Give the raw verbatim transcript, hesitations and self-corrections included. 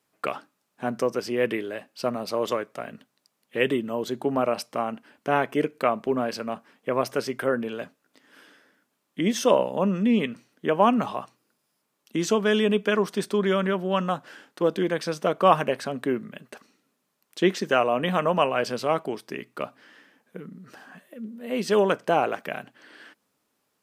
Ka, hän totesi Edille sanansa osoittaen. Eddie nousi kumarastaan, pää kirkkaan punaisena, ja vastasi Kernille. Iso on niin, ja vanha. Isoveljeni perusti studion jo vuonna tuhatyhdeksänsataakahdeksankymmentä. Siksi täällä on ihan omanlaisensa akustiikka. Ei se ole täälläkään.